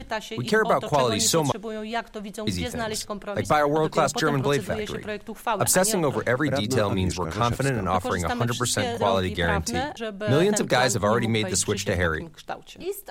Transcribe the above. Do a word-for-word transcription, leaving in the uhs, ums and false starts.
We care about quality so much, easy things, like buy a world-class German blade factory. Obsessing over every detail means we're confident in offering a one hundred percent quality guarantee. Millions of guys have already made the switch to Harry.